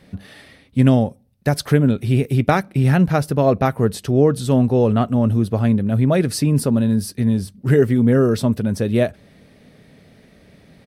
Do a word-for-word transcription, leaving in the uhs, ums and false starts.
You know, that's criminal. He he back he hand passed the ball backwards towards his own goal, not knowing who's behind him. Now he might have seen someone in his in his rear view mirror or something and said, "Yeah."